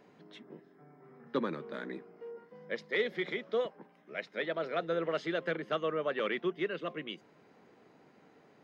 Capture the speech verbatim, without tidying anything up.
Toma nota, Annie. Steve, hijito, la estrella más grande del Brasil ha aterrizado en Nueva York y tú tienes la primicia.